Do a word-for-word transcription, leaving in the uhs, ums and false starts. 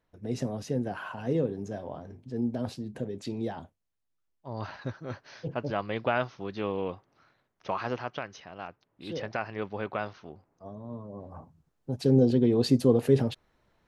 没想到现在还有人在玩，真当时特别惊讶。哦，他只要没关服就，主要还是他赚钱了，有钱是，赚他就不会关服。哦，那真的这个游戏做的非常。